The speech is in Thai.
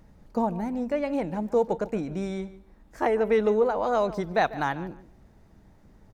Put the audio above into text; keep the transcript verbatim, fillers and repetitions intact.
ก่อนหน้านี้ก็ยังเห็นทำตัวปกติดีใครจะไปรู้ล่ะว่าเราคิดแบบนั้น